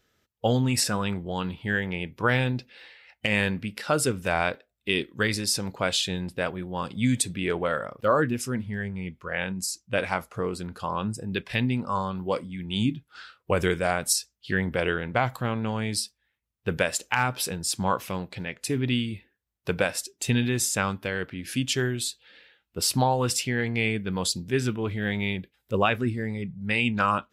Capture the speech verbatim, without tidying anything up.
only selling one hearing aid brand. And because of that, it raises some questions that we want you to be aware of. There are different hearing aid brands that have pros and cons, and depending on what you need, whether that's hearing better in background noise, the best apps and smartphone connectivity, the best tinnitus sound therapy features, the smallest hearing aid, the most invisible hearing aid, the Lively hearing aid may not